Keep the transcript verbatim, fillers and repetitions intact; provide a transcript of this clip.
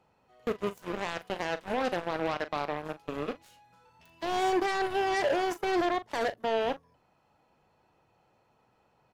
Because you have to have more than one water bottle in the cage. And down here is the little pellet bowl.